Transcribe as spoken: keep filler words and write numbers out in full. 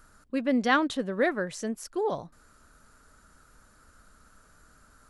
We've been down to the river since school.